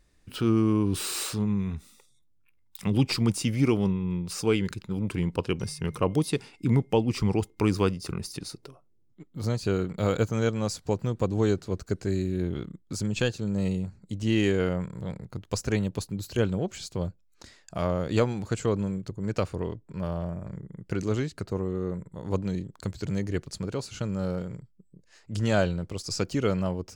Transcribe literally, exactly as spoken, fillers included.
лучше мотивирован своими какими-то внутренними потребностями к работе, и мы получим рост производительности из этого. Знаете, это, наверное, нас вплотную подводит вот к этой замечательной идее построения постиндустриального общества. Я вам хочу одну такую метафору предложить, которую в одной компьютерной игре подсмотрел. Совершенно гениальная просто сатира на вот